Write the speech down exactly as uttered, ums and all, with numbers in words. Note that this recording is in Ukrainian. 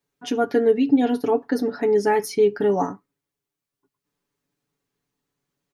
запроваджувати новітні розробки з механізації крила